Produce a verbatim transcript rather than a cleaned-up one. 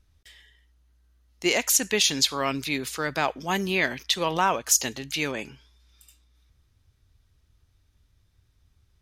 The exhibitions were on view for about one year to allow extended viewing.